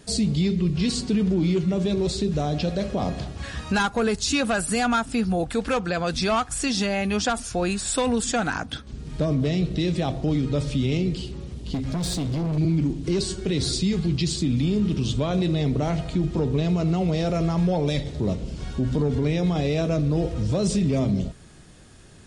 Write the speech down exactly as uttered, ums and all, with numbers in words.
conseguido distribuir na velocidade adequada. Na coletiva, Zema afirmou que o problema de oxigênio já foi solucionado. Também teve apoio da FIENG, que conseguiu um número expressivo de cilindros. Vale lembrar que o problema não era na molécula, o problema era no vasilhame.